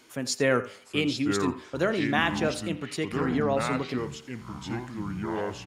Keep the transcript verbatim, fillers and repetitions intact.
offense there in Houston. Are there any matchups in particular you're also looking? Matchups in particular you're also